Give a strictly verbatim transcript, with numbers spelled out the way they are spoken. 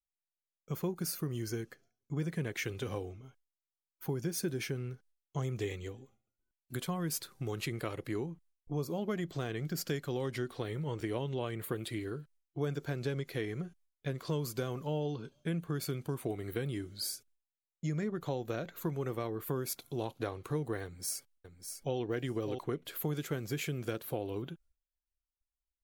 A focus for music with a connection to home. For this edition, I'm Daniel. Guitarist Monching Carpio was already planning to stake a larger claim on the online frontier when the pandemic came and closed down all in-person performing venues. You may recall that from one of our first lockdown programs. Already well equipped for the transition that followed,